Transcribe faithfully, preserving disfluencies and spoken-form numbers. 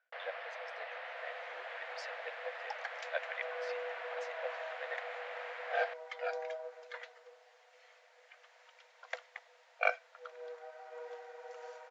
La présence d'êtres humains et de certaines bactéries, appelées aussi le principal phénomène animal.